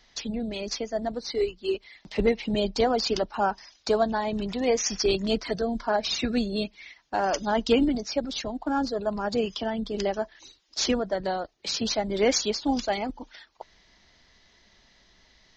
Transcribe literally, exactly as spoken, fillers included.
Tinu me cheza nabatsugi Pebe Pime Dewa Chilapa Dewa Nai Minduwe Sije Nye Tadong Pa Shubi Nga Game in the table Chon Kunazo La Made Kirangi Lega Chiwa da Shisha Nires Yeson Zayanko